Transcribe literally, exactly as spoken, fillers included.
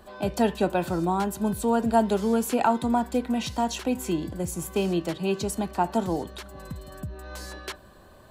E tërë kjo performancë mundësohet nga ndërruesi automatik me shtatë shpejtësi dhe sistemi i tërheqjes me katër rrotë.